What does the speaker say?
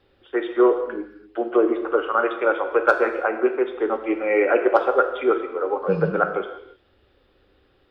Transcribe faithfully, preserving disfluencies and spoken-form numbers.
Entonces yo, mi punto de vista personal es que las ofertas hay, hay veces que no tiene, hay que pasarlas sí o sí, pero bueno, depende de las personas.